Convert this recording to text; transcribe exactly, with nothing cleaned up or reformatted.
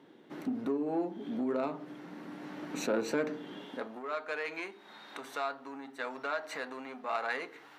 दो गुणा सड़सठ, जब गुणा करेंगे तो सात दूनी चौदह, छः दूनी बारह, एक